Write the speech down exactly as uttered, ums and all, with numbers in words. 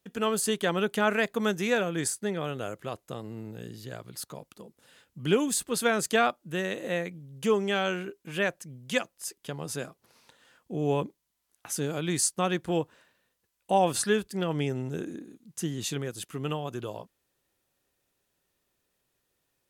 Typen av musik, ja, men då kan jag rekommendera lyssning av den där plattan Jävelskap då. Blues på svenska, det är gungar rätt gött kan man säga. Och alltså jag lyssnade på avslutningen av min tio kilometers promenad idag.